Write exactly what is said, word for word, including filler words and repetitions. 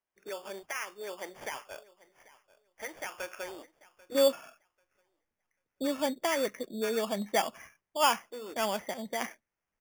有很大也有很小的，很小的可以，有有很大也可以，也有很小。哇，嗯，让我想一下，